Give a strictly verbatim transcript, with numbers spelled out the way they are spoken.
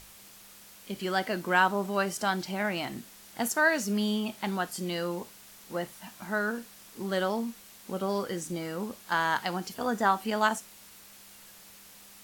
if you like a gravel-voiced Ontarian. As far as me and what's new with her, little, little is new. Uh, I went to Philadelphia last